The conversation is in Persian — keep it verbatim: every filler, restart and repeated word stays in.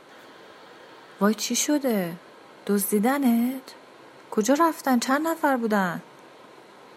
وای چی شده؟ دزدیدنت؟ کجا رفتن؟ چند نفر بودن؟